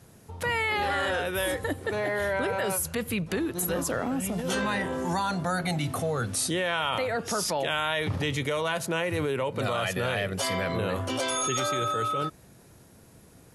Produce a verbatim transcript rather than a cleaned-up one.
Uh, they're, they're, uh, Look at those spiffy boots. Those are awesome. Those are my Ron Burgundy cords. Yeah. They are purple. Uh, did you go last night? It, it opened no, last I night. I haven't seen that movie. No. Did you see the first one?